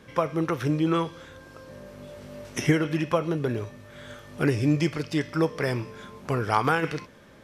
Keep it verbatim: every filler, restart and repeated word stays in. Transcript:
department of हिंदीनो head of the department बन्यो अने हिंदी प्रत्ये एटलो प्रेम पण रामायण प्रत्ये